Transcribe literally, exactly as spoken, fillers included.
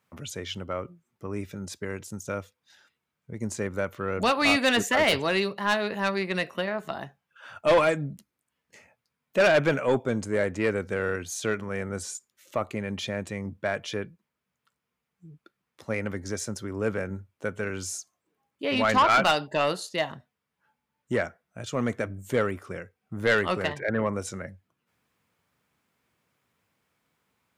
conversation about belief in spirits and stuff. We can save that for a... What were you going to say? What are you? How how are you going to clarify? Oh, I that I've been open to the idea that there's certainly in this fucking enchanting batshit plane of existence we live in, that there's... Yeah, you talk not? about ghosts, yeah. Yeah, I just want to make that very clear. Very clear okay. to anyone listening.